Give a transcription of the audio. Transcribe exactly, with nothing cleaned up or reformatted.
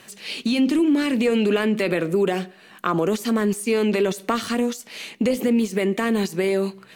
Y entre un mar de ondulante verdura, amorosa mansión de los pájaros, desde mis ventanas veo